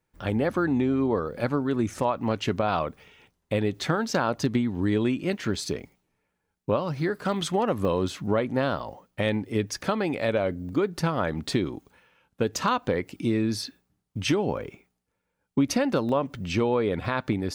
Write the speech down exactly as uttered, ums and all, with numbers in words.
I never knew or ever really thought much about, and it turns out to be really interesting. Well, here comes one of those right now, and it's coming at a good time, too. The topic is joy. We tend to lump joy and happiness